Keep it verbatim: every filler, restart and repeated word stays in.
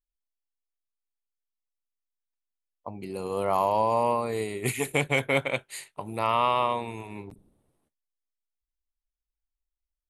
Ông bị lừa rồi. Ông non.